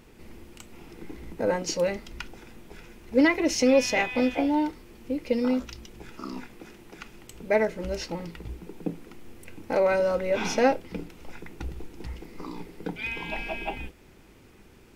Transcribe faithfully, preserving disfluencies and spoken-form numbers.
Eventually. Did we not get a single sapling from that? Are you kidding me? Better from this one. Otherwise I'll be upset.